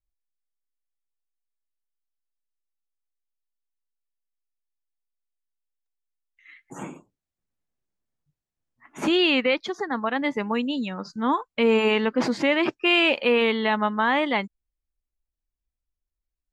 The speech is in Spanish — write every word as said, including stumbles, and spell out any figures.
Sí, de hecho se enamoran desde muy niños, ¿no? Eh, lo que sucede es que eh, la mamá de la